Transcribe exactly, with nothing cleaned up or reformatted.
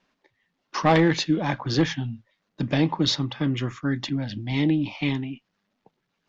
Prior to acquisition, the bank was sometimes referred to as Manny Hanny.